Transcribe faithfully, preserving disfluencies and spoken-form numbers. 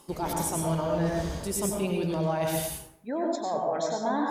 look after someone. I want to do something with my life. यो छ वर्षमा